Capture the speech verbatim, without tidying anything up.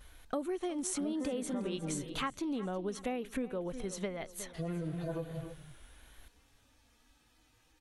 Over the ensuing days and weeks, Captain Nemo was very frugal with his visits.